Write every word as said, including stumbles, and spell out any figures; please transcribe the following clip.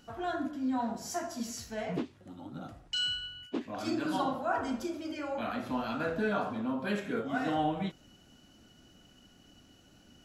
Plein de clients satisfaits. On en a. Alors, qui nous envoient des petites vidéos. Alors, ils sont amateurs, mais n'empêche qu'ils ouais. ont envie.